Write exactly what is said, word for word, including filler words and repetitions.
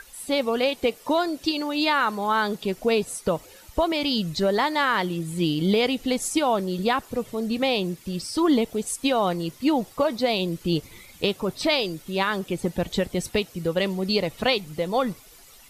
Se volete continuiamo anche questo pomeriggio l'analisi, le riflessioni, gli approfondimenti sulle questioni più cogenti e cocenti, anche se per certi aspetti dovremmo dire fredde, molto